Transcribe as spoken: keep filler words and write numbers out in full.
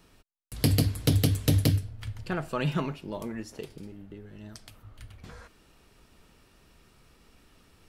It's kind of funny how much longer it's taking me to do right now.